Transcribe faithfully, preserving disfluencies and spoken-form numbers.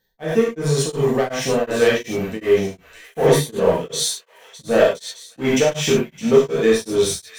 I think there's a sort of rationalisation being foisted on us that we just should look at this as